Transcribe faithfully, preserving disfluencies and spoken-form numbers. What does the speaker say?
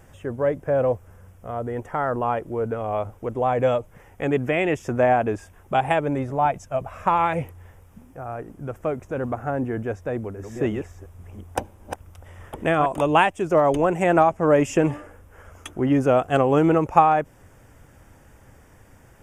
your brake pedal, uh, the entire light would, uh, would light up. And the advantage to that is by having these lights up high, uh, the folks that are behind you are just able to see it. Now, the latches are a one-hand operation. We use a, an aluminum pipe.